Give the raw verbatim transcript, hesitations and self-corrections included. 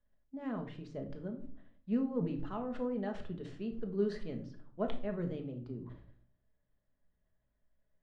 "Now," she said to them, "you will be powerful enough to defeat the Blueskins, whatever they may do."